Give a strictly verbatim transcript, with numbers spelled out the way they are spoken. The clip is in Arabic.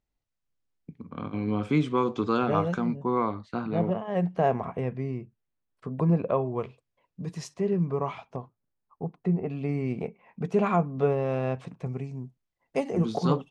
آه، ما فيش برضه، ضيع لا كام لا كرة سهلة ده أوي. بقى انت يا مع يا بيه، في الجون الاول بتستلم براحتك وبتنقل ليه، بتلعب آه، في التمرين، انقل الكرة بالظبط.